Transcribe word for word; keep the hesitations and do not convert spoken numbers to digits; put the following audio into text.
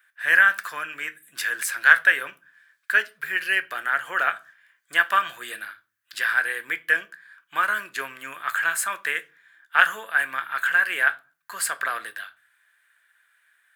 ᱦᱮᱨᱟᱛ ᱠᱷᱚᱱ ᱢᱤᱫ ᱡᱷᱟᱹᱞ ᱥᱟᱸᱜᱷᱟᱨ ᱛᱟᱭᱚᱢ ᱠᱟᱹᱡ ᱵᱷᱤᱲ ᱨᱮ ᱵᱟᱱᱟᱨ ᱦᱚᱲᱟᱜ ᱧᱟᱯᱟᱢ ᱦᱩᱭᱮᱱᱟ, ᱡᱟᱦᱟᱸᱨᱮ ᱢᱤᱫᱴᱟᱝ ᱢᱟᱨᱟᱝ ᱡᱚᱢᱼᱧᱩ ᱟᱠᱷᱲᱟ ᱥᱟᱶᱛᱮ ᱟᱨᱦᱚᱸ ᱟᱭᱢᱟ ᱟᱠᱷᱲᱟ ᱨᱮᱭᱟᱜ ᱠᱚ ᱥᱟᱯᱲᱟᱣ ᱞᱮᱫᱟ᱾